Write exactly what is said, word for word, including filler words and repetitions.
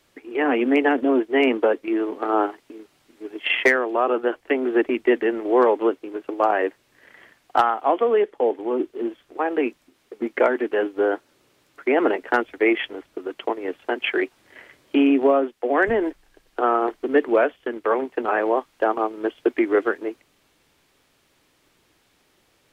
yeah, you may not know his name, but you, uh, you, you share a lot of the things that he did in the world when he was alive. Uh, Aldo Leopold was, is widely regarded as the preeminent conservationist of the twentieth century. He was born in uh, the Midwest in Burlington, Iowa, down on the Mississippi River. And he,